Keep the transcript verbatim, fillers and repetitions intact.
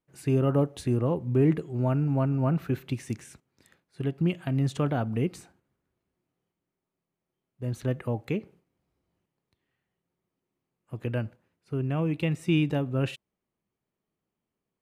zero dot zero build one one one fifty-six. So let me uninstall the updates. Then select OK. Okay, done. So now you can see the version